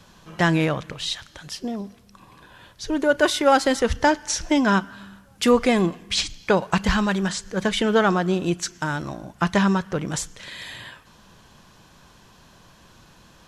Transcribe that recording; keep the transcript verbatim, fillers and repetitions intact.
ってあげようとおっしゃったんですね。それで私は先生二つ目が条件ピシッと当てはまります。私のドラマにいつあの当てはまっております。